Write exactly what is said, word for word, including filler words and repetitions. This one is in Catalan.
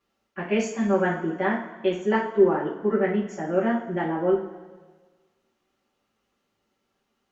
Aquesta nova entitat és l'actual organitzadora de la Volta.